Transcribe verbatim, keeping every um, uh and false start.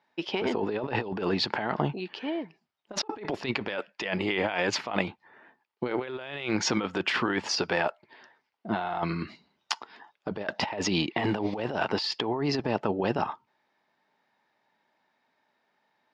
You can. With all the other hillbillies, apparently. You can. That's what people think about down here, hey? It's funny. We're, we're learning some of the truths about um, about Tassie and the weather, the stories about the weather.